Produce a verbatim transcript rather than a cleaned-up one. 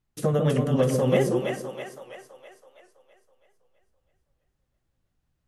questão da manipulação mesmo?